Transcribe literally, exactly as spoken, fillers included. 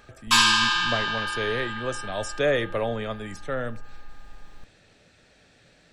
You, you might want to say, hey, listen, I'll stay, but only on these terms.